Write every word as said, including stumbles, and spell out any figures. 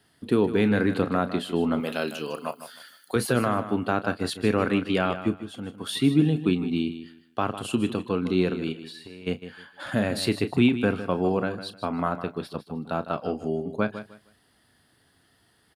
Tutti ben ritornati su Una mela al giorno. Questa è una puntata che spero arrivi a più persone possibili, quindi parto subito col dirvi: se eh, siete qui, per favore spammate questa puntata ovunque.